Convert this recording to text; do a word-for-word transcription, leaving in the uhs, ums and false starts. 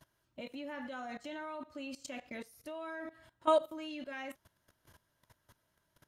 If you have Dollar General, please check your store. Hopefully you guys